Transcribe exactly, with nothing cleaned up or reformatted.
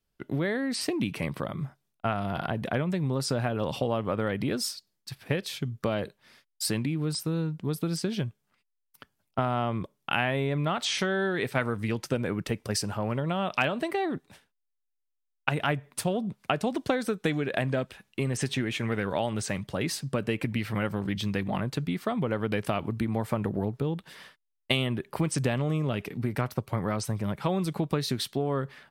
where Cindy came from. Uh, I, I don't think Melissa had a whole lot of other ideas to pitch, but Cindy was the was the decision. Um, I am not sure if I revealed to them it would take place in Hoenn or not. I don't think I, I, I told I told the players that they would end up in a situation where they were all in the same place, but they could be from whatever region they wanted to be from, whatever they thought would be more fun to world build. And coincidentally, like we got to the point where I was thinking like Hoenn's a cool place to explore.